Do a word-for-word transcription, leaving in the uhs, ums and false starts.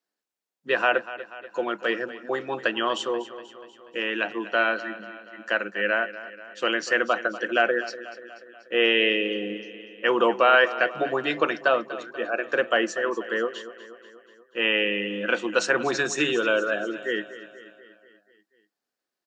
Viajar, como el país es muy montañoso, eh, las rutas en, en carretera suelen ser bastante largas. Eh, Europa está como muy bien conectado, entonces viajar entre países europeos eh, resulta ser muy sencillo, la verdad, es algo que